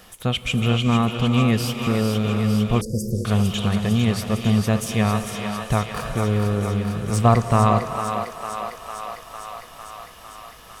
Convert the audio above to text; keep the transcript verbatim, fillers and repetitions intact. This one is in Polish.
Straż Przybrzeżna to nie jest e, Polska Straż Graniczna i to nie jest organizacja tak e, zwarta